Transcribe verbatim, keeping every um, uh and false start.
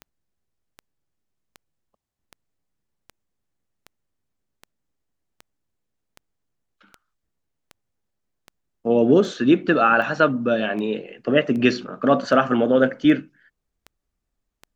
هو بص، دي بتبقى على حسب يعني طبيعه الجسم. انا قرات صراحه في الموضوع ده كتير.